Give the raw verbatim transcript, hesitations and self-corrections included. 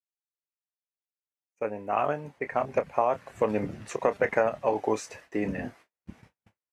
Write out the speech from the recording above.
Seinen Namen bekam der Park von dem Zuckerbäcker August Dehne.